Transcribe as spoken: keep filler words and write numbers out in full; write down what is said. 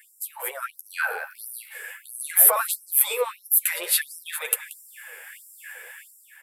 Fala de vinho que a gente